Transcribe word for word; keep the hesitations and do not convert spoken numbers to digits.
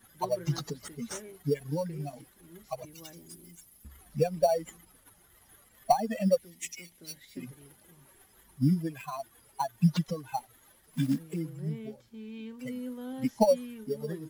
our digital space. We are rolling out our digital space. Young guys, by the end of twenty twenty-three, we will have a digital hub in every world. Okay? Because we have already